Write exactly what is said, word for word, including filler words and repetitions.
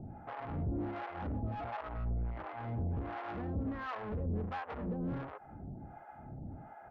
Well, now everybody's done.